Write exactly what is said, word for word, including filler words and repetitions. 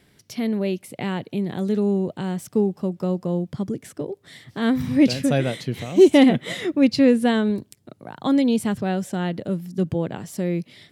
ten weeks out in a little uh, school called Golgol Public School. Um, which Don't was, say that too fast. Yeah, which was um, on the New South Wales side of the border. So